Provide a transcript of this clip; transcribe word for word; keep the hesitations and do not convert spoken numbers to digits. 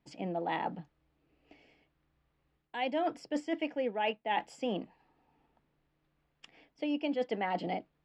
in the lab. I don't specifically write that scene. So you can just imagine it.